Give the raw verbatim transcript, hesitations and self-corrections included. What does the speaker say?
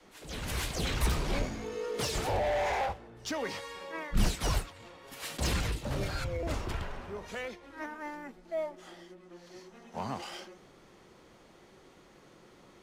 Chewie! You okay? Wow.